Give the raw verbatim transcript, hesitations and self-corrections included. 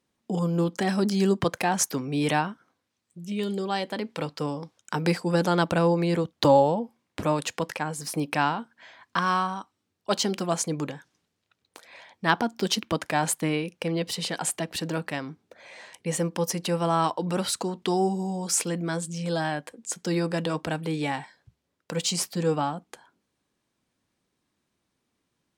U nultého dílu podcastu Míra. Díl nula je tady proto, abych uvedla na pravou míru to, proč podcast vzniká a o čem to vlastně bude. Nápad točit podcasty ke mně přišel asi tak před rokem, kdy jsem pociťovala obrovskou touhu s lidma sdílet, co to yoga doopravdy je, proč ji studovat